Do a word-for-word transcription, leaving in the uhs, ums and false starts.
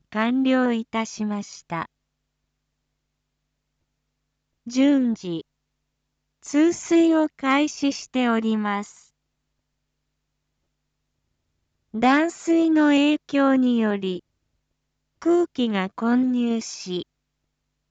完了いたしました。順次、通水を開始しております。断水の影響により、空気が混入し、